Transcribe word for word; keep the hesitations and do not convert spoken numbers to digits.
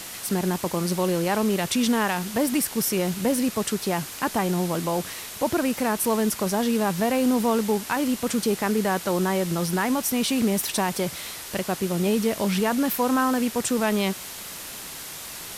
Smer napokon zvolil Jaromíra Čižnára bez diskusie, bez vypočutia a tajnou voľbou. Poprvýkrát Slovensko zažíva verejnú voľbu aj vypočutie kandidátov na jedno z najmocnejších miest v štáte. Prekvapivo nejde o žiadne formálne vypočúvanie.